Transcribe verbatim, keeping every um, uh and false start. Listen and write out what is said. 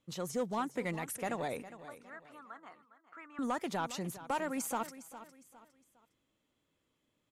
You'll want for your next getaway. Like European linen, premium luggage options, buttery soft.